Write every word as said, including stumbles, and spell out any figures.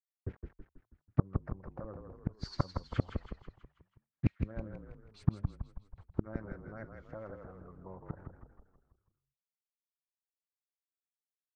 اشمعنى المايك اشتغلت على الباقة؟